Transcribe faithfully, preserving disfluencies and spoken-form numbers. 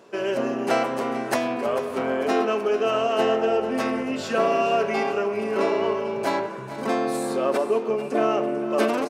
Café en la humedad, billar y reunión, sábado con trampas,